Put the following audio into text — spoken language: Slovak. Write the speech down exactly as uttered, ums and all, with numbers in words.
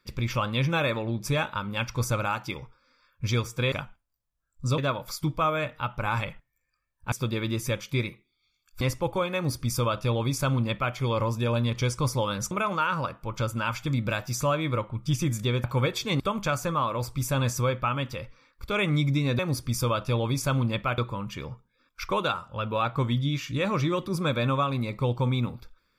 Prišla nežná revolúcia a Mňačko sa vrátil. Žil strieka. Zomrel v Stupave a Prahe. A stodeväťdesiatštyri. Nespokojnému spisovateľovi sa mu nepáčilo rozdelenie Československa. Zomrel náhle počas návštevy Bratislavy v roku tisícdeväťsto. Ako väčšine v tom čase mal rozpísané svoje pamäte, ktoré nikdy nedému spisovateľovi sa mu nepáčilo dokončil. Škoda, lebo ako vidíš, jeho životu sme venovali niekoľko minút.